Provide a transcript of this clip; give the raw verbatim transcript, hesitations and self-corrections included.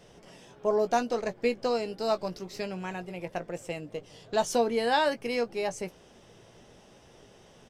Por lo tanto, el respeto en toda construcción humana tiene que estar presente. La sobriedad creo que hace